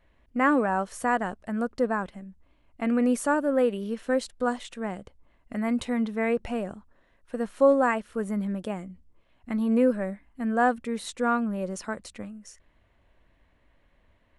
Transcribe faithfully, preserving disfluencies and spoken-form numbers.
Now Ralph sat up and looked about him, and when he saw the lady he first blushed red, and then turned very pale, for the full life was in him again, and he knew her, and love drew strongly at his heartstrings.